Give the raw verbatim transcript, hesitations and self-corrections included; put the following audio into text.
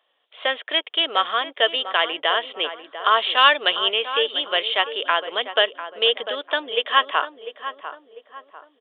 संस्कृत के महान कवि कालिदास ने आषाढ़ महीने से ही वर्षा के आगमन पर मेघदूतम लिखा था।